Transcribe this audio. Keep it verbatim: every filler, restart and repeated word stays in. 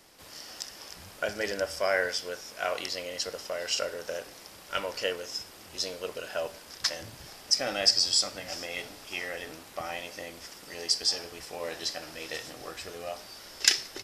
I've made enough fires without using any sort of fire starter that I'm okay with using a little bit of help. And it's kind of nice because there's something I made here. I didn't buy anything really specifically for it. I just kind of made it and it works really well.